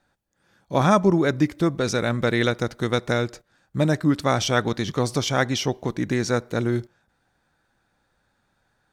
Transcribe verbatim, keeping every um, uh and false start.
A háború eddig több ezer ember életet követelt, menekült válságot és gazdasági sokkot idézett elő,